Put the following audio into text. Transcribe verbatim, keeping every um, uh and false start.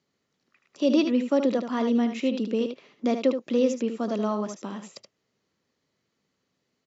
He did refer to the parliamentary debate that took place before the law was passed.